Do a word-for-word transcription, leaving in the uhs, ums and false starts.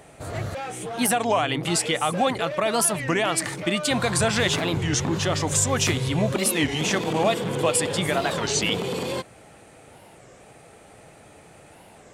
Из Орла олимпийский огонь отправился в Брянск. Перед тем, как зажечь олимпийскую чашу в Сочи, ему предстоит еще побывать в двадцати городах России.